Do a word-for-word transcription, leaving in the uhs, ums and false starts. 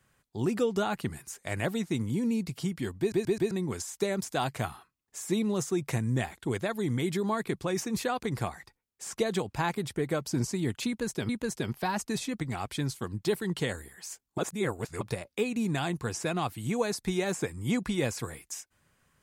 legal documents, and everything you need to keep your business business with Stamps dot com. Seamlessly connect with every major marketplace and shopping cart. Schedule package pickups and see your cheapest and cheapest and fastest shipping options from different carriers. Let's deal with up to eighty-nine percent off U S P S and U P S rates.